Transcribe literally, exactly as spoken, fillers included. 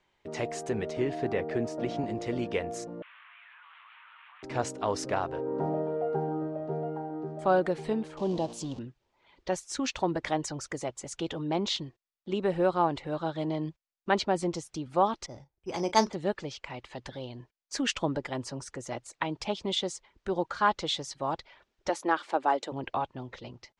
Texte mit Hilfe der künstlichen Intelligenz. Podcast-Ausgabe. Folge fünfhundertsieben. Das Zustrombegrenzungsgesetz. Es geht um Menschen. Liebe Hörer und Hörerinnen, manchmal sind es die Worte, die eine ganze Wirklichkeit verdrehen. Zustrombegrenzungsgesetz, ein technisches, bürokratisches Wort, das nach Verwaltung und Ordnung klingt.